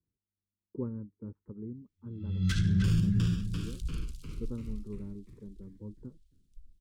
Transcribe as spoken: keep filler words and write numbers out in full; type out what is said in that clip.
Quan ens establim en la gran ciutat de Turquia, tot el món rural que ens envolta